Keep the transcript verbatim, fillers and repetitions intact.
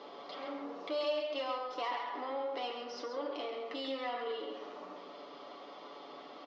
Tuê Teo Kiat, Mo Peng Soon and P Ramlee.